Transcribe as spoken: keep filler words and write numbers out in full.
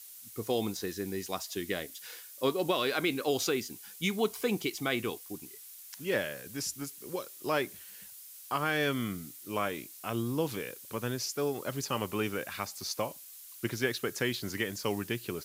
performances in these last two games. Well, I mean, all season. You would think it's made up, wouldn't you? Yeah, this, this, what, like, I am, like, I love it, but then it's still, every time I believe that it has to stop, because the expectations are getting so ridiculous